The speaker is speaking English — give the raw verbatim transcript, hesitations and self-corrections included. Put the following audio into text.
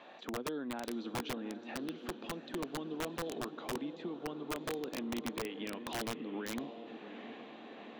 to whether or not it was originally intended for Punk to have won the Rumble or Cody to have won the Rumble, and maybe they, you know, called it in the ring.